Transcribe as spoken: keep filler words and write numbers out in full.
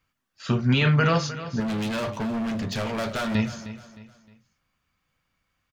Sus miembros, denominados comúnmente charlatanes,